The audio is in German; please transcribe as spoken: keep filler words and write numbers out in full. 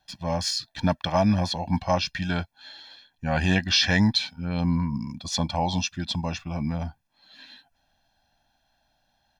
warst knapp dran, hast auch ein paar Spiele ja, hergeschenkt. Ähm, das Sandhausen-Spiel zum Beispiel hatten wir